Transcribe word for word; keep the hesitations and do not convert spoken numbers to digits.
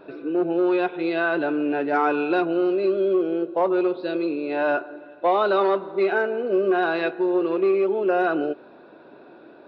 اسمه يحيى لم نجعل له من قبل سميا قال رب أنى يكون لي غلام